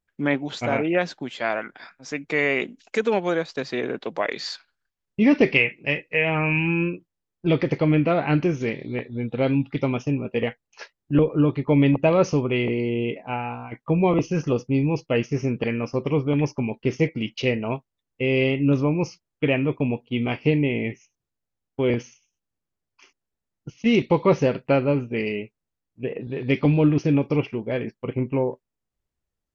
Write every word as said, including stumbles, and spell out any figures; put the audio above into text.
Me Ajá. gustaría escucharla. Así que, ¿qué tú me podrías decir de tu país? Fíjate que eh, eh, am, lo que te comentaba antes de, de- de entrar un poquito más en materia, lo, lo que comentaba sobre ah, cómo a veces los mismos países entre nosotros vemos como que ese cliché, ¿no? Eh, nos vamos creando como que imágenes, pues sí, poco acertadas de, de, de de cómo lucen otros lugares. Por ejemplo,